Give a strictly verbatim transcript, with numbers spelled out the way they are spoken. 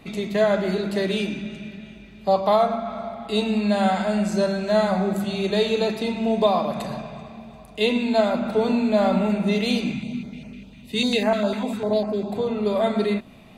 كتابه الكريم فقال: إنا أنزلناه في ليلة مباركة إنا كنا منذرين فيها يفرق كل أمر